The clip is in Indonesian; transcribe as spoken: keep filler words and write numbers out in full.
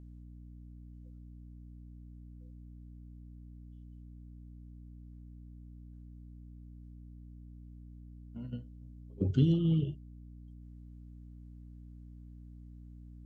Hmm, hobi